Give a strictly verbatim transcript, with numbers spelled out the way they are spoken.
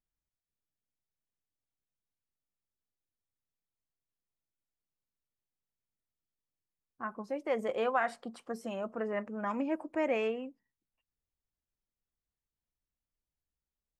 Ah, com certeza. Eu acho que, tipo assim, eu, por exemplo, não me recuperei.